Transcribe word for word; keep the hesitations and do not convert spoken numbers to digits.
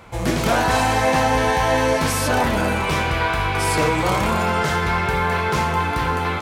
Goodbye, summer, so long.